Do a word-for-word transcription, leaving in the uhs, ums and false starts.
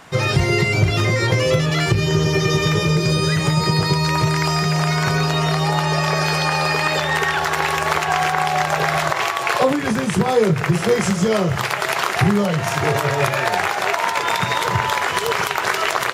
Auf Wiedersehen, Smile. Bis nächstes Jahr. Vielleicht.